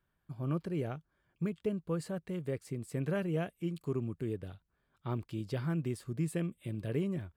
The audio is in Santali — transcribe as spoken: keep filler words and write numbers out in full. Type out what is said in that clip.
ᱦᱚᱱᱚᱛ ᱨᱮᱭᱟᱜ ᱢᱤᱫᱴᱮᱱ ᱯᱚᱭᱥᱟ ᱛᱮ ᱣᱮᱠᱥᱤᱱ ᱥᱮᱸᱫᱽᱨᱟ ᱨᱮᱭᱟᱜ ᱤᱧ ᱠᱩᱨᱩᱢᱩᱴᱩᱭᱮᱫᱟ, ᱟᱢ ᱠᱤ ᱡᱟᱦᱟᱱ ᱫᱤᱥᱦᱩᱫᱤᱥᱮᱢ ᱮᱢ ᱫᱟᱲᱮᱭᱟᱧᱟ ?